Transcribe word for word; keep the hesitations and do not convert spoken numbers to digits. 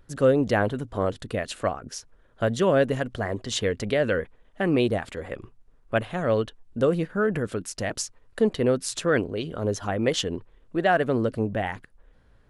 going down to the pond to catch frogs, a joy they had planned to share together, and made after him. But Harold, though he heard her footsteps, continued sternly on his high mission, without even looking back.